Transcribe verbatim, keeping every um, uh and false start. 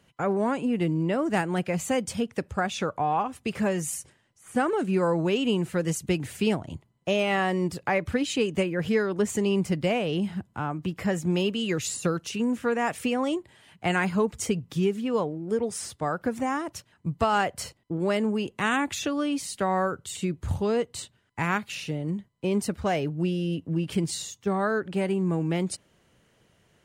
I want you to know that. And like I said, take the pressure off, because some of you are waiting for this big feeling. And I appreciate that you're here listening today um, because maybe you're searching for that feeling. And I hope to give you a little spark of that. But when we actually start to put action into play, we we can start getting momentum.